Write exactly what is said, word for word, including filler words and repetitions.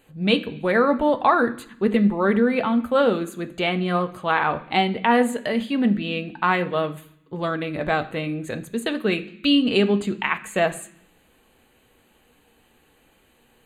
Make wearable art with embroidery on clothes with Danielle Clow. And as a human being, I love learning about things and specifically being able to access